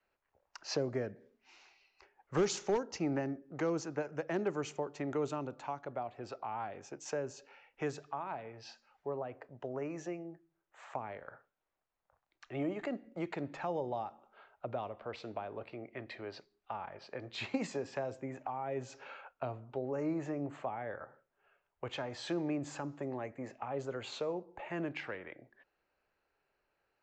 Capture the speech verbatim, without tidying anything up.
So good. Verse fourteen then goes, the, the end of verse fourteen goes on to talk about his eyes. It says, his eyes were like blazing fire. And you know, you can, you can tell a lot about a person by looking into his eyes. And Jesus has these eyes of blazing fire, which I assume means something like these eyes that are so penetrating